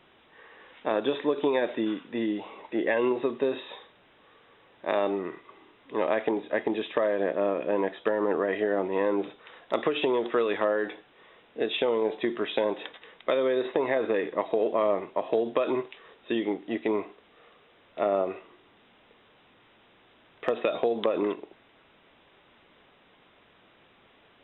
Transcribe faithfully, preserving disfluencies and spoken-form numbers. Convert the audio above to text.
Uh, just looking at the, the, the ends of this, um, you know, I can, I can just try an, uh, an experiment right here on the ends. I'm pushing it fairly hard. It's showing us two percent. By the way, this thing has a, a, hold, uh, a hold button, so you can, you can um, press that hold button